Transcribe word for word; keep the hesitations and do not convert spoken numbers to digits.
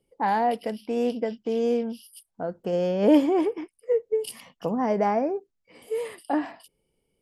À, con tim, con tim. Ok. Cũng hay đấy. À.